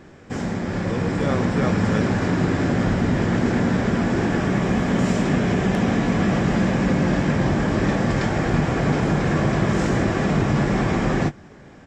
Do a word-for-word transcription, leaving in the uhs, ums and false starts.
这样这样才。